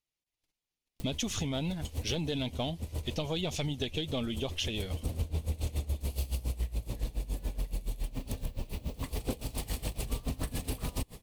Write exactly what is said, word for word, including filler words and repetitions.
Matthew Freeman, jeune délinquant, est envoyé en famille d'accueil dans le Yorkshire.